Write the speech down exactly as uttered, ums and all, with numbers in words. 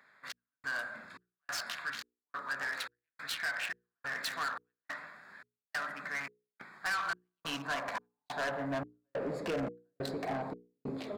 the request for support, whether it's for infrastructure, whether it's for equipment. That would be great. I don't know if you need like, I remember it was given a copy each.